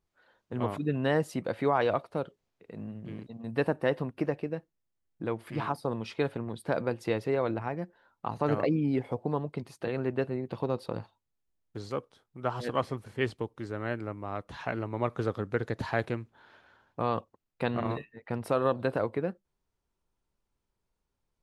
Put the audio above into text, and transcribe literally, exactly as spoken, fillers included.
اه. المفروض الناس يبقى في وعي اكتر ان مم. ان الداتا بتاعتهم كده كده لو في مم. حصل مشكله في المستقبل سياسيه ولا حاجه، اعتقد اه اي حكومه ممكن تستغل الداتا دي وتاخدها لصالحها. بالظبط، ده حصل اصلا في فيسبوك زمان لما تح... لما مارك زوكربيرج اتحاكم. اه كان اه. كان سرب داتا او كده.